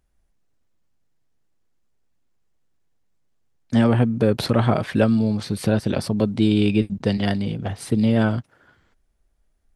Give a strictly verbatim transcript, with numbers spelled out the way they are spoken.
انا بحب بصراحة افلام ومسلسلات العصابات دي جدا، يعني بحس ان هي